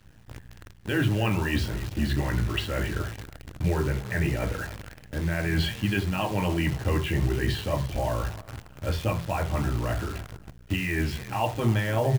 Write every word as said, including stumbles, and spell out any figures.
There's one reason he's going to Brissett here, more than any other, and that is he does not want to leave coaching with a subpar, a sub five hundred record. He is alpha male